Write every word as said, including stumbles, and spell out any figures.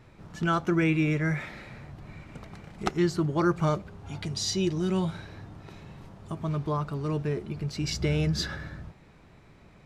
It's not the radiator. It is the water pump. You can see little, up on the block a little bit, you can see stains.